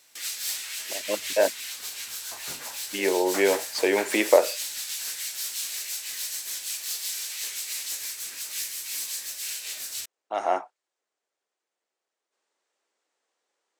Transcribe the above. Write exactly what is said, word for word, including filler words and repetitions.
Y obvio, soy un fifas. Ajá.